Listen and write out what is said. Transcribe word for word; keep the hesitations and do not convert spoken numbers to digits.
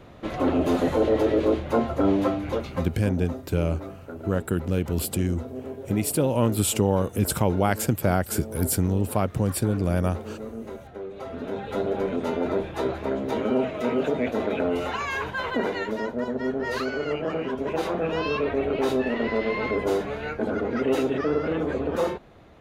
Independent uh, record labels do. And he still owns a store. It's called Wax and Facts. It's in Little Five Points in Atlanta.